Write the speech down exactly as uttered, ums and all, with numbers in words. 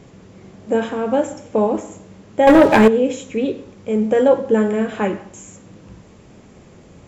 The Harvest Force, Telok Ayer Street and Telok Blangah Heights.